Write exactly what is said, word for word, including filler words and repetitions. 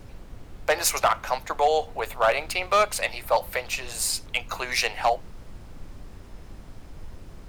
Bendis was not comfortable with writing team books, and he felt Finch's inclusion helped